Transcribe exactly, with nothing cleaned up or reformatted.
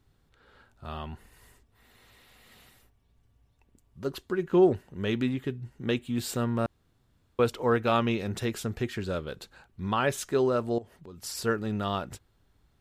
Um, looks pretty cool. Maybe you could make you some uh, West origami and take some pictures of it. My skill level would certainly not